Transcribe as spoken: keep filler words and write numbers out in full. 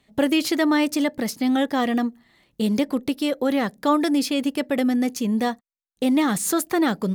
അപ്രതീക്ഷിതമായ ചില പ്രശ്നങ്ങൾ കാരണം എൻറെ കുട്ടിക്ക് ഒരു അക്കൗണ്ട് നിഷേധിക്കപ്പെടുമെന്ന ചിന്ത എന്നെ അസ്വസ്ഥനാക്കുന്നു.